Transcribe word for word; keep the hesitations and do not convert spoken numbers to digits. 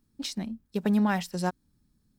Я понимаю, что за